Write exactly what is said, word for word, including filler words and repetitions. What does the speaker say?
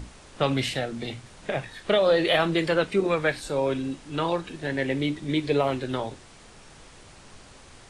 Tommy Shelby. Però è, è ambientata più verso il nord, nelle Mid- Midland Nord.